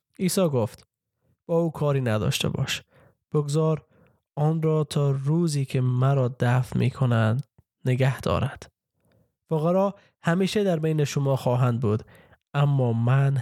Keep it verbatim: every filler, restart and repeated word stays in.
عیسی گفت با او کاری نداشته باش. بگذار آن را تا روزی که مرا دفن می کنند نگه دارد. فقرا همیشه در بین شما خواهند بود، اما من